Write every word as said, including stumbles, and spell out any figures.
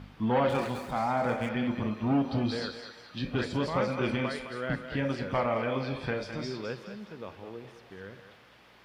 lojas no Saara vendendo produtos, de pessoas fazendo eventos pequenos e paralelos e festas.